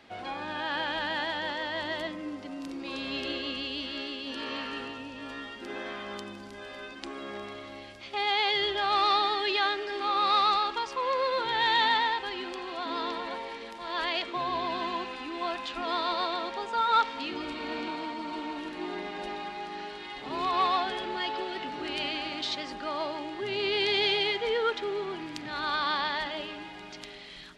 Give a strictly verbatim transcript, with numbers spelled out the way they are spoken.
and me. Hello, young lovers, whoever you are, I hope your troubles are few. All my good wishes go with you tonight.